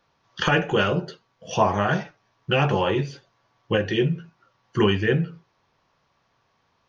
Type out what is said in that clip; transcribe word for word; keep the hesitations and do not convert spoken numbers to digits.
Rhaid gweld, chwarae, nad oedd, wedyn, blwyddyn.